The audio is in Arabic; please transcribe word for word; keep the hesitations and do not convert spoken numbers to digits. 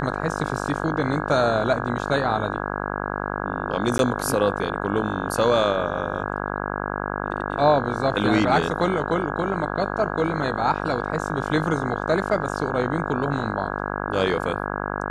هتحس في السي فود ان انت لا دي مش لايقه على دي. مم. عاملين زي المكسرات يعني كلهم سوا اه بالظبط، يعني حلوين بالعكس يعني. كل كل كل ما تكتر كل ما يبقى احلى، وتحس بفليفرز مختلفه بس قريبين كلهم من بعض. ايوه فاهم.